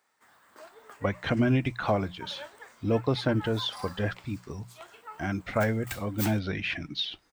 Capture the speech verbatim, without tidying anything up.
By community colleges, local centers for deaf people, and private organizations.